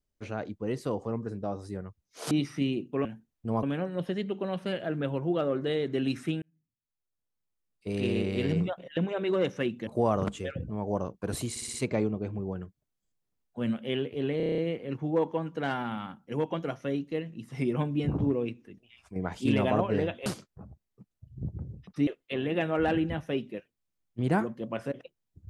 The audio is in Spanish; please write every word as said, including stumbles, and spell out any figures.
y por eso fueron presentados así, ¿o no? Sí, sí, por lo, no, por lo menos no sé si tú conoces al mejor jugador de, de Lee Sin. Eh, él, es muy, él es muy amigo de Faker. No me acuerdo, che, pero, no me acuerdo, pero sí, sí sé que hay uno que es muy bueno. Bueno, él, él, él, jugó contra él jugó contra Faker y se dieron bien duro, ¿viste? Me imagino. Y le ganó, le, él, sí, él le ganó la línea a Faker. Mira. Lo que pasa es que